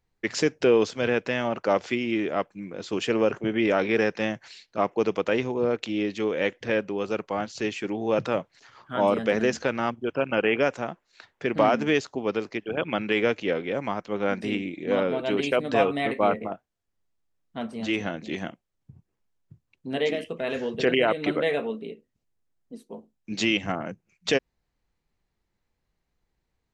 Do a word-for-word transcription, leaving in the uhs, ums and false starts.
विकसित उसमें रहते हैं और काफी आप सोशल वर्क में भी आगे रहते हैं। तो आपको तो पता ही होगा कि ये जो एक्ट है दो हज़ार पाँच से शुरू हुआ था। हाँ जी, और हाँ जी, हाँ पहले जी। इसका नाम जो था नरेगा था, फिर बाद हम्म। में इसको बदल के जो है मनरेगा किया गया। महात्मा जी। गांधी महात्मा अ, जो गांधी इसमें शब्द है बाद में उसमें ऐड किया गया। महात्मा। हाँ जी, हाँ जी जी, हाँ, जी हाँ। नरेगा जी, इसको पहले बोलते थे, चलिए फिर ये आपकी बात। मनरेगा बोल दिए इसको। जी हाँ।